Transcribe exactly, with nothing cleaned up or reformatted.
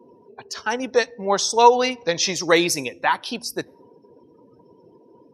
a tiny bit more slowly, then she's raising it. That keeps the